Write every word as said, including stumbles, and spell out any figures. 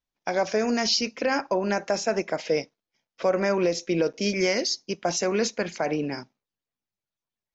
Agafeu una xicra o una tassa de cafè, formeu les pilotilles i passeu-les per farina.